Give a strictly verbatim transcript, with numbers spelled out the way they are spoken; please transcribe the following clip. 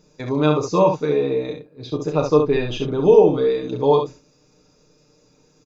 ואומר בסוף שהוא צריך לעשות שברור ולברור